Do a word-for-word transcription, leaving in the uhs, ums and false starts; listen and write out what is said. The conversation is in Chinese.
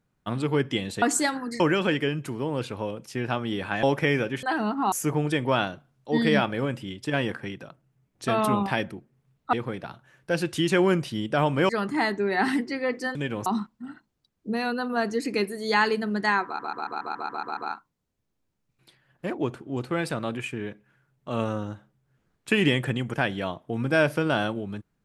忙着会点谁，好羡慕这有任何一个人主动的时候，其实他们也还 OK 的，就是那很好。司空见惯，OK 啊，嗯，没问题，这样也可以的，这样这种哦，态度可以回答。但是提一些问题，然后没有这种态度呀，这个真那种哦，没有那么就是给自己压力那么大吧吧吧吧吧吧吧吧吧。哎，我突我突然想到，就是，呃，这一点肯定不太一样。我们在芬兰，我们